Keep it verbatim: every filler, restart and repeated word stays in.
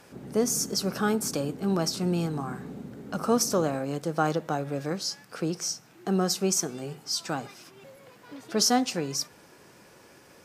This is Rakhine State in western Myanmar, a coastal area divided by rivers, creeks, and most recently, strife. For centuries,